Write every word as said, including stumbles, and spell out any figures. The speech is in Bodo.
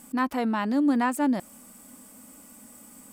नाथाय मानो मोना जानो.